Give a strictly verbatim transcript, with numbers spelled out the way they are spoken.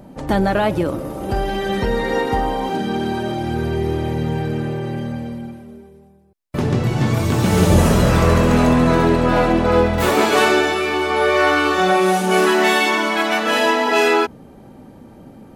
Та на радіо.